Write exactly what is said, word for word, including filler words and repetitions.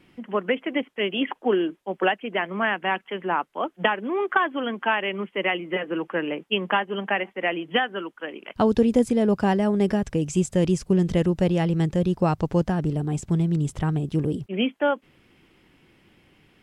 vorbește despre riscul populației de a nu mai avea acces la apă, dar nu în cazul în care nu se realizează lucrările, ci în cazul în care se realizează lucrările. Autoritățile locale au negat că există riscul întreruperii alimentării cu apă potabilă, mai spune ministra mediului. Există